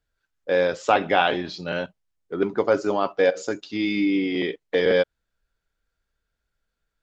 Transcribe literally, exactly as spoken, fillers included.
é, sagaz, né? Eu lembro que eu fazia uma peça que é,